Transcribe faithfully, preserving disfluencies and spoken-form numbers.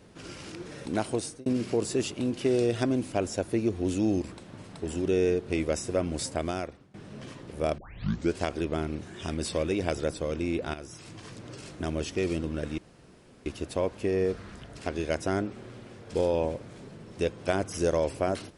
نخستین پرسش این که همین فلسفه حضور حضور پیوسته و مستمر و به تقریبا همه ساله حضرت عالی از نمایشگاه بین‌المللی کتاب که حقیقتاً با دقت، ظرافت